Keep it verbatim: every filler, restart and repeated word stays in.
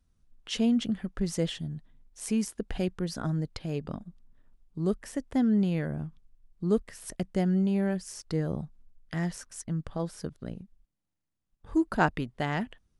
Changing her position, sees the papers on the table, looks at them nearer, looks at them nearer still, asks impulsively, "Who copied that?"